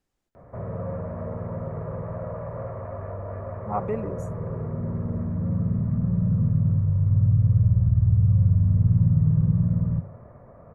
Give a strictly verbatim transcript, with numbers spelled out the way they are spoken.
Ah, beleza.